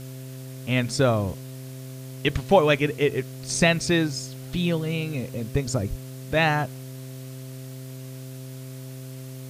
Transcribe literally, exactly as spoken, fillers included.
And so it perform like it, it, it senses feeling and, and things like that.